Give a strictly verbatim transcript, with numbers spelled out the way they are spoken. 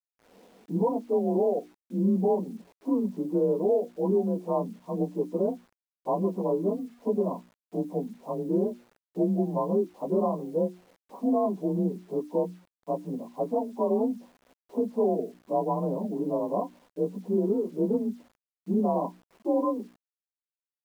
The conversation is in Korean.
이번성으로 일본 술 주제로 어려움에 처한 한국 기업들의 반도체 관련 소재나 부품, 장비의 공급망을 다변화하는 데 큰 도움이 될 것 같습니다. 아시아 국가로는 최초라고 하네요. 우리나라가 에프티에이를 맺은 이 나라 또는